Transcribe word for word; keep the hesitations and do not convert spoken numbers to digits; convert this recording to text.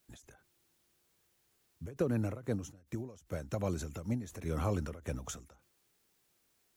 Betoninen rakennus näytti ulospäin tavalliselta ministeriön hallintorakennukselta.